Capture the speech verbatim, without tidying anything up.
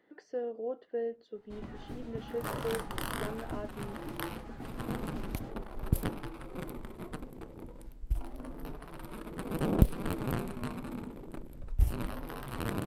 Füchse, Rotwild sowie verschiedene Schildkröten und Schlangenarten